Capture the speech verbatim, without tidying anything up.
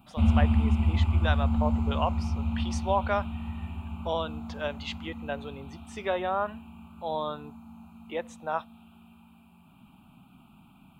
so zwei P S P-Spiele, einmal Portable Ops und Peace Walker. Und ähm, die spielten dann so in den siebziger Jahren. Und jetzt nach